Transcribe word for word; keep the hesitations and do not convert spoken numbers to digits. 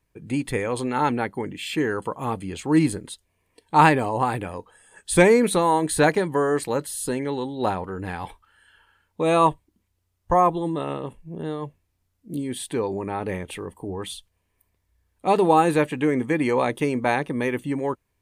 details, and I'm not going to share for obvious reasons. I know, I know. Same song, second verse, let's sing a little louder now. Well, problem, uh, well, you still will not answer, of course. Otherwise, after doing the video, I came back and made a few more